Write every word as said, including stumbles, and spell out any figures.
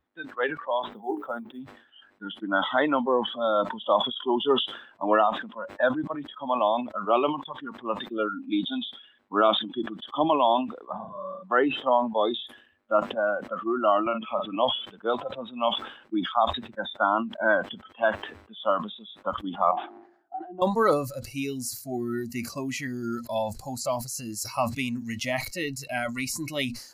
right across the whole county. There's been a high number of uh, post office closures, and we're asking for everybody to come along, irrelevant of your political allegiance. We're asking people to come along, a very strong voice that uh, that rural Ireland has enough, the Gaeltacht has enough. We have to take a stand uh, to protect the services that we have. A number of appeals for the closure of post offices have been rejected uh, recently.